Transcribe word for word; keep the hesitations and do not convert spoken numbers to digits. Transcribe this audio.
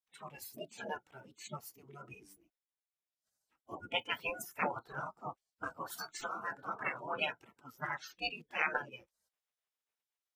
čo resničila pravičnosti v ľubízni. Obeta Chinska od roku, ako sa človek dobre volia, prepozná štyri témelie.